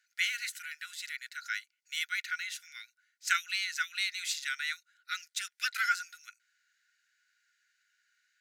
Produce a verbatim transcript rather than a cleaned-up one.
बे रेस्टुरेन्टआव जिरायनो थाखाय नेबाय थानाय समाव जावले जावले नेवसिजानायाव आं जोबोद रागा जोंदोंमोन।